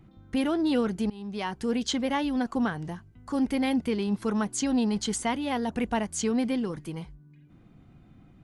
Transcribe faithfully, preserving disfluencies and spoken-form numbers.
Per ogni ordine inviato riceverai una comanda, contenente le informazioni necessarie alla preparazione dell'ordine.